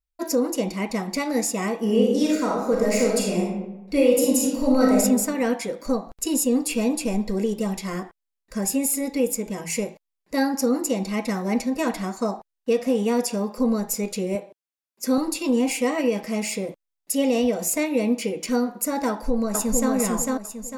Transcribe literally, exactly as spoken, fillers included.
总检察长张乐霞于一号获得授权，对近期库莫的性骚扰指控进行全权独立调查。考辛斯对此表示，当总检察长完成调查后，也可以要求库莫辞职。从去年十二月开始，接连有三人指称遭到库莫性骚扰。